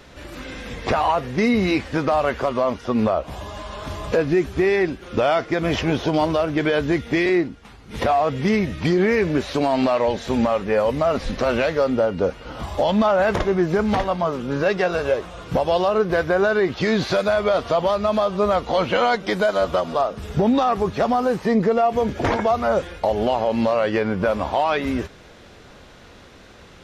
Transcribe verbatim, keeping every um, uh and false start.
Teaddi iktidarı kazansınlar. Ezik değil, dayak yemiş Müslümanlar gibi ezik değil, teaddi diri Müslümanlar olsunlar diye onlar staja gönderdi. Onlar hepsi bizim malımız, bize gelecek. Babaları, dedeleri iki yüz sene evvel sabah namazına koşarak giden adamlar. Bunlar bu Kemalist inkılabın kurbanı. Allah onlara yeniden hay